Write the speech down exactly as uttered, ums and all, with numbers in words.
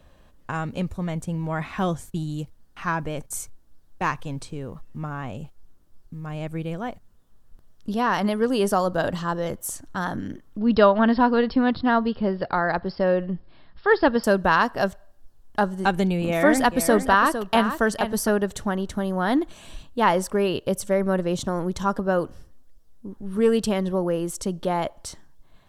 um, implementing more healthy habits back into my my everyday life. Yeah, and it really is all about habits. Um, we don't want to talk about it too much now because our episode, first episode back of of the, of the new year, first episode, year. Back, episode back and first and episode of twenty twenty-one, yeah, is great. It's very motivational, and we talk about really tangible ways to get